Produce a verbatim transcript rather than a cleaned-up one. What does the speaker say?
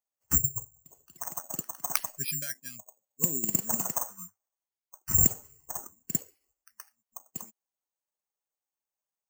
Push him back down. Whoa, wait a minute. Hold on.